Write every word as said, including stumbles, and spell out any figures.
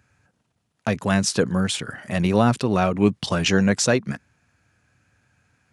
I glanced at Mercer, and he laughed aloud with pleasure and excitement.